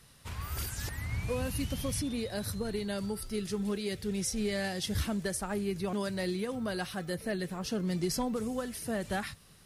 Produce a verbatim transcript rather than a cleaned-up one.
وفي تفاصيل أخبارنا، مفتي الجمهورية التونسية الشيخ حمدة سعيد يعنون اليوم الأحد الثالث عشر من ديسمبر هو الفاتح